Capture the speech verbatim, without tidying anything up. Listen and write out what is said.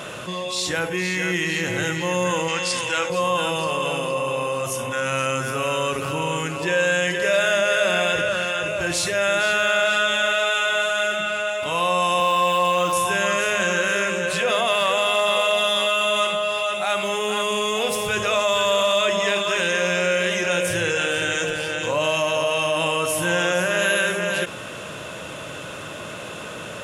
شبیه مجتباست نزار خون جگر بشم قاسم جان عمو فدای غیرت قاسم